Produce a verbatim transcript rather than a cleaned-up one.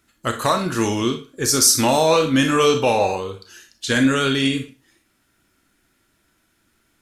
A chondrule is a small mineral ball, generally